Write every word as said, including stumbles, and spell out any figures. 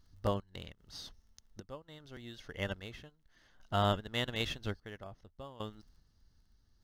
bone names. The bone names are used for animation, um, and the animations are created off the bones